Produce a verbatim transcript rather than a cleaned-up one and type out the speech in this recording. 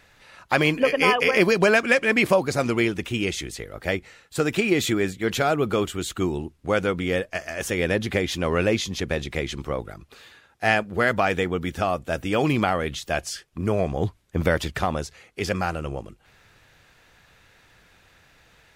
I mean, Look, now, it, it, well, let, let, let me focus on the real, the key issues here, okay? So the key issue is your child will go to a school where there'll be, a, a, say, an education or relationship education programme, uh, whereby they will be taught that the only marriage that's normal, inverted commas, is a man and a woman.